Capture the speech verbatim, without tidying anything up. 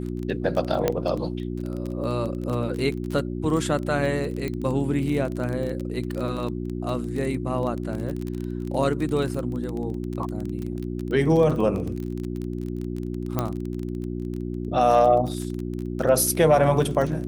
जितने पता है वो बता दो। एक तत्पुरुष आता है, एक बहुव्रीहि आता है, एक अव्ययी भाव आता है, और भी दो है सर, मुझे वो पता नहीं है। द्विगु और द्वंद्व। हाँ। आ, रस के बारे में कुछ पढ़ा है?